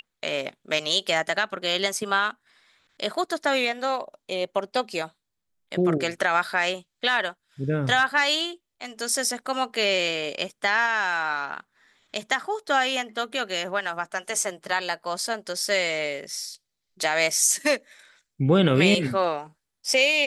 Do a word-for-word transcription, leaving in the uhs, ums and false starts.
eh, vení, quédate acá, porque él encima eh, justo está viviendo eh, por Tokio, eh, porque Uh, él trabaja ahí, claro, mirá. trabaja ahí, entonces es como que está, está justo ahí en Tokio, que es, bueno, es bastante central la cosa, entonces, ya ves, Bueno, me bien. dijo, sí,